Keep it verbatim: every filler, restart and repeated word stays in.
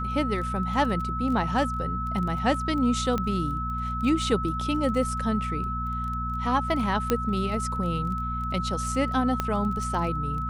hither from heaven to be my husband, and my husband you shall be. You shall be king of this country, half and half with me as queen, and shall sit on a throne beside me.